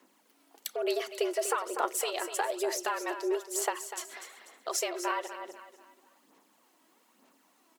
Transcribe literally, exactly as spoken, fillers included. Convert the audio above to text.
Och det är jätteintressant att se att så här, just det här med att mitt sätt att se på världen